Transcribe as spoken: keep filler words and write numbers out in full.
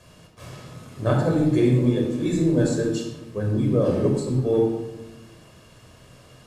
Natalie gave me a pleasing message when we were in Luxembourg